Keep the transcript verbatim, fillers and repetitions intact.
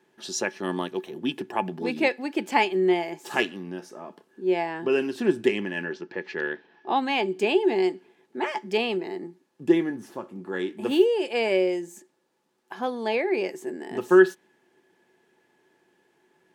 the section where I'm like, okay, we could probably... We could we could tighten this. Tighten this up. Yeah. But then as soon as Damon enters the picture... Oh, man, Damon. Matt Damon. Damon's fucking great. The, he is hilarious in this. The first...